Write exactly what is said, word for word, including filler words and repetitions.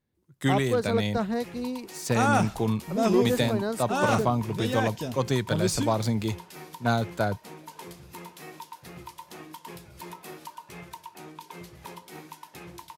kylintä, niin se ei ah, niin kuin, miten Tappara fanklubi tuolla kotipeleissä varsinkin näyttää.